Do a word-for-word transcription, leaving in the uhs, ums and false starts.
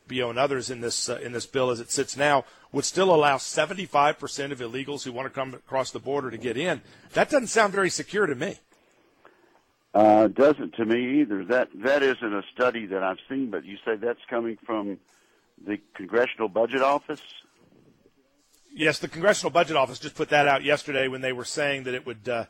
B O and others in this uh, in this bill as it sits now, would still allow seventy-five percent of illegals who want to come across the border to get in. That doesn't sound very secure to me. Uh, doesn't to me either. That that isn't a study that I've seen, but you say that's coming from the Congressional Budget Office? Yes, the Congressional Budget Office just put that out yesterday when they were saying that it would uh,